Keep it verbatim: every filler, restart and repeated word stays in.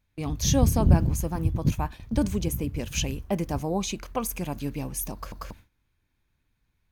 Trzy osoby, a głosowanie potrwa do dwudziestej pierwszej. Edyta Wołosik, Polskie Radio Białystok.